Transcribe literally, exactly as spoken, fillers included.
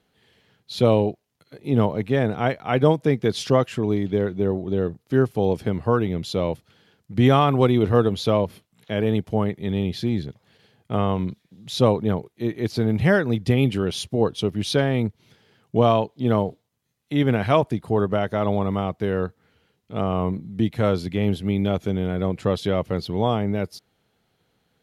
So, you know, again, I, I don't think that structurally they're they're they're fearful of him hurting himself beyond what he would hurt himself at any point in any season. Um, so, you know, it, it's an inherently dangerous sport. So if you're saying, well, you know, even a healthy quarterback, I don't want him out there um, because the games mean nothing and I don't trust the offensive line, that's